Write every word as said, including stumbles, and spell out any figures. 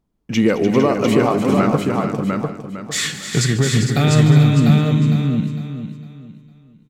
Did you get over you that? If you had to remember, if you had to remember, remember. That's a good question. Um, um,